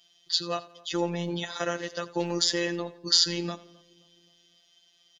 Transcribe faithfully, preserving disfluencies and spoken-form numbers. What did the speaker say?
筒は表面に貼られたゴム製の薄い膜